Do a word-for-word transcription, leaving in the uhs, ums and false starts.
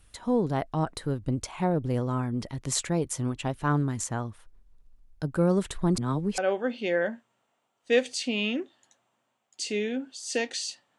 Told I ought to have been terribly alarmed at the straits in which I found myself. A girl of twenty always... Over here. fifteen, two, six,